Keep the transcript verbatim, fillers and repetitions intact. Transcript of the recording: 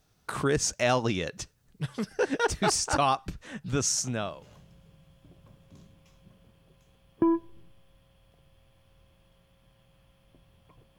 Chris Elliott to stop the snow.